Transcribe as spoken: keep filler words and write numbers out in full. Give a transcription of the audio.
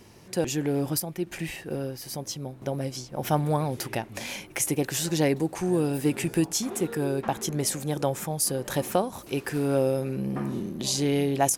Je le ressentais plus, euh, ce sentiment, dans ma vie. Enfin, moins en tout cas. C'était quelque chose que j'avais beaucoup euh, vécu petite et que partie de mes souvenirs d'enfance euh, très forts. Et que euh, j'ai la